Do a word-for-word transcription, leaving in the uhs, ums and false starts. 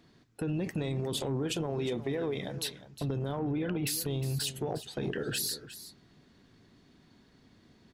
The nickname was originally a variant on the now rarely seen straw platers.